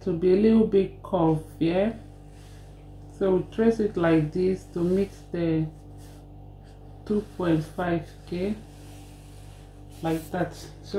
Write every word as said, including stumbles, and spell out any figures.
to be a little bit curved here. So we trace it like this to meet the two point five K, like that. So